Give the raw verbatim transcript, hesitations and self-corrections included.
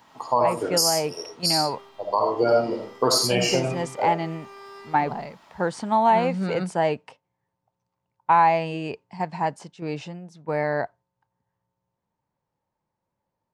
I feel like, you know, in business and in my life. personal life, mm-hmm. it's like I have had situations where